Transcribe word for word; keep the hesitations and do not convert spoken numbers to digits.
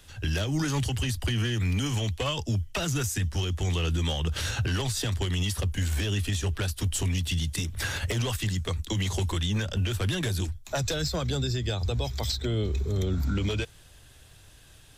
Là où les entreprises privées ne vont pas ou pas assez pour répondre à la demande. L'ancien Premier ministre a pu vérifier sur place toute son utilité. Édouard Philippe, au micro-colline de Fabien Gazot. Intéressant à bien des égards. D'abord parce que euh, le modèle